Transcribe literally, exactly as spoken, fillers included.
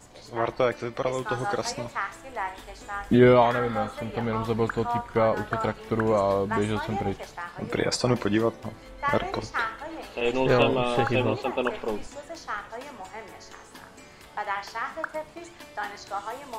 Marta, jak to vypadalo u toho krasna? Jo, já nevím, já jsem tam jenom zabil toho týpka u toho traktoru a běžel jsem pryč. Dobrý, já stanu podívat na airport. Jednou jsem, jednou jsem ten offroad.